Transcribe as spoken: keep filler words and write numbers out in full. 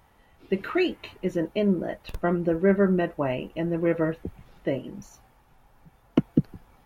The creek is an inlet from the River Medway in the River Thames.